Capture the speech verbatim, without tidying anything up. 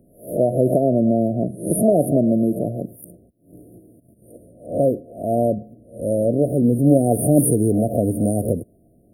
راح يتعامل معها بس ما أتمنى أنه يتأهل. طيب نروح المجموعة الخامسة اللي نقلت معها